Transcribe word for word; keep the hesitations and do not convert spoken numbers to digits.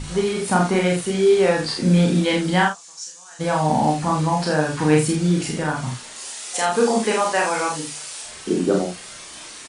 Il s'intéresser, mais il aime bien forcément aller en, en point de vente pour essayer, et cetera. C'est un peu complémentaire aujourd'hui. Évidemment.